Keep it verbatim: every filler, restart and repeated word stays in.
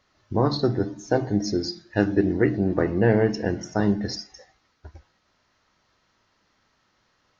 Most of the sentences have been written by nerds and scientists.